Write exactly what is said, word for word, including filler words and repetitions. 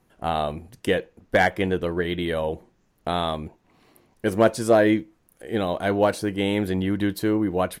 um, get back into the radio. Um, as much as I, you know, I watch the games and you do too. We watch